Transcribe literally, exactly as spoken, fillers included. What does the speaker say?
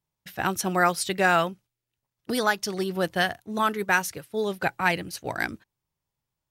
found somewhere else to go, we like to leave with a laundry basket full of items for him.